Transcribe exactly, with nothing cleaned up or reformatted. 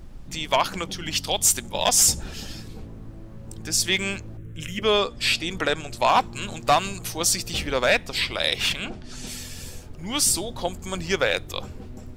die machen natürlich trotzdem was. Deswegen lieber stehen bleiben und warten und dann vorsichtig wieder weiterschleichen. Nur so kommt man hier weiter.